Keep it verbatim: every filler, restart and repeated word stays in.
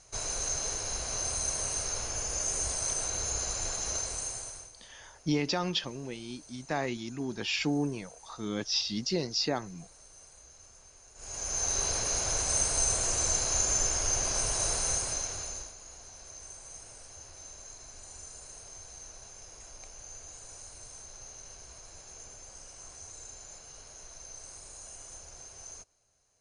也将成为“一带一路”的枢纽和旗舰项目。